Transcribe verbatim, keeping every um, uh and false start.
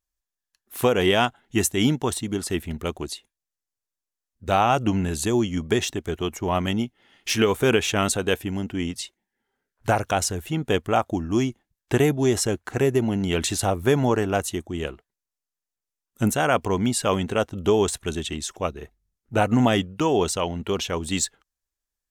Fără ea este imposibil să-i fim plăcuți. Da, Dumnezeu iubește pe toți oamenii și le oferă șansa de a fi mântuiți, dar ca să fim pe placul Lui, trebuie să credem în El și să avem o relație cu El. În țara promisă au intrat douăsprezece iscoade, dar numai două s-au întors și au zis: